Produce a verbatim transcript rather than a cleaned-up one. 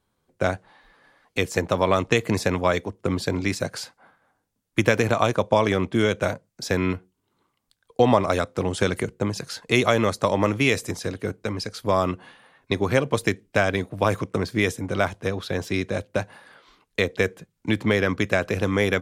että, että sen tavallaan teknisen vaikuttamisen lisäksi pitää tehdä aika paljon työtä sen oman ajattelun selkeyttämiseksi. Ei ainoastaan oman viestin selkeyttämiseksi, vaan niin kuin helposti tämä niin kuin vaikuttamisviestintä lähtee usein siitä, että, että, että nyt meidän pitää tehdä meidän